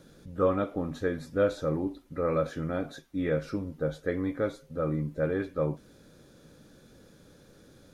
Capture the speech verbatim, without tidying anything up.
Dóna consells de salut relacionats i assumptes tècnics de l'interès del